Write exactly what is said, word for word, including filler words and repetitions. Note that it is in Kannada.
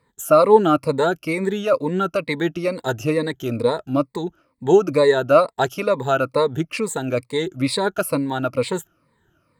ಸಾರೋನಾಥದ ಕೇಂದ್ರೀಯ ಉನ್ನತ ಟಿಬೆಟಿಯನ್ ಅಧ್ಯಯನ ಕೇಂದ್ರ ಮತ್ತು ಬೋಧ್ ಗಯಾದ ಅಖಿಲ ಭಾರತ ಭಿಕ್ಷು ಸಂಘಕ್ಕೆ ವಿಶಾಖ ಸನ್ಮಾನ ಪ್ರಶಸ್ತಿ